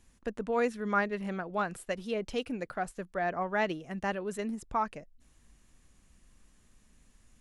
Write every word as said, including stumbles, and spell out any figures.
But the boys reminded him at once that he had taken the crust of bread already and that it was in his pocket.